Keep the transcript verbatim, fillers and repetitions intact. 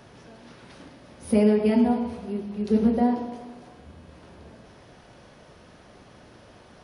Say it again, though. You, you good with that?